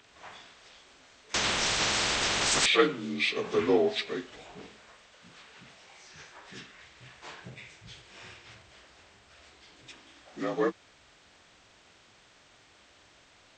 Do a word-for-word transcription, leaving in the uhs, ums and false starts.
The sins of the Lord's people. You know,